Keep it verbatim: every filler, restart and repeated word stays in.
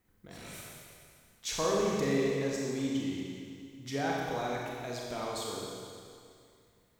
Man. Charlie Day as Luigi. Jack Black as Bowser.